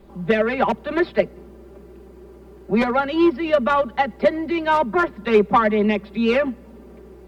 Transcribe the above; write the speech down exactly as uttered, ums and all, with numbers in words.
Very optimistic. We are uneasy about attending our birthday party next year.